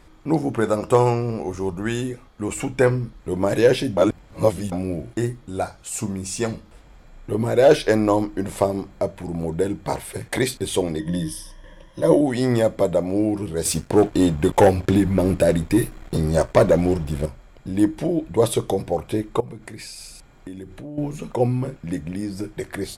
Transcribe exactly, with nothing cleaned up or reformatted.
Nous vous présentons aujourd'hui le sous-thème le mariage est la vie d'amour et la soumission. Le mariage, un homme, une femme a pour modèle parfait Christ et son Église. Là où il n'y a pas d'amour réciproque et de complémentarité, il n'y a pas d'amour divin. L'époux doit se comporter comme Christ et l'épouse comme l'Église de Christ.